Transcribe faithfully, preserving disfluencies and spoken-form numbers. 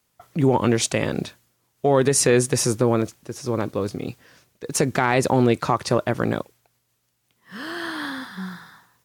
you won't understand. Or this is this is the one that this is the one that blows me. It's a guys only cocktail Evernote.